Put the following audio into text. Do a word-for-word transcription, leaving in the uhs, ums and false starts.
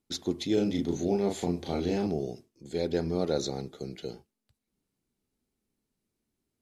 Diskutieren die Bewohner von Palermo, wer der Mörder sein könnte.